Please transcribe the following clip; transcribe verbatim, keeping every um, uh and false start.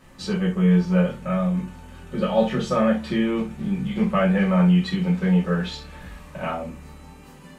Specifically is that um, there's Ultrasonic two. You, you can find him on YouTube and Thingiverse. Um,